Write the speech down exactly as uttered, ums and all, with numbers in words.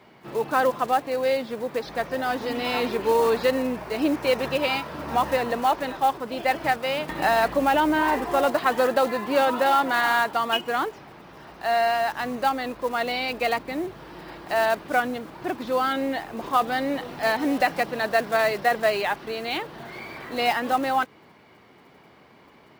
و کارو خباته و جبو پشکتنا جنه جبو جن هن تبگه ما في ما في نخا خدي دركبه كمالما بصلاة حزر دود الديار دا ما دامزراند اندام كماله جلكن بران برك جوان مخابن هن دركتنا دربي دربي عفرينه لاندام